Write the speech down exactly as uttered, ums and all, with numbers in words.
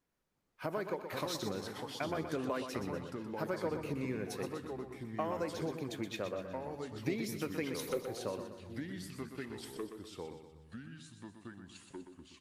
Have I got customers? Am I delighting them? Have I got a community? Are they talking to each other? These are the things focus on. These are the things focus on. These are the things focus on.